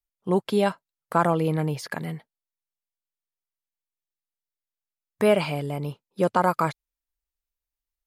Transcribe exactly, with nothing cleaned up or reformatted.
Lukija Karoliina Niskanen. Perheelleni, jota rakastan.